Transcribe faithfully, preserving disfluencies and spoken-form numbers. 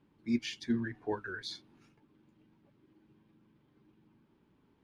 Each two reporters.